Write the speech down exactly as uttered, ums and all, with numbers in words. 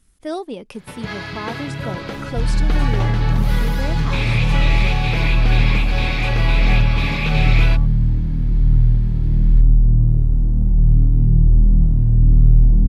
Sylvia could see her father's boat close to the rear of their house.